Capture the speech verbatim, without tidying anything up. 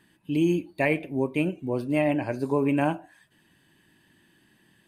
Lee tight voting, Bosnia and Herzegovina